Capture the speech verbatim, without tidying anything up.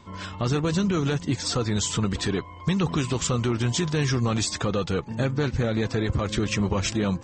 Azərbaycan Dövlət İqtisad İnstitutunu bitirib. min doqquz yüz doxsan dördüncü ildən jurnalistikadadır. Əvvəl fəaliyyətə reportyor kimi başlayan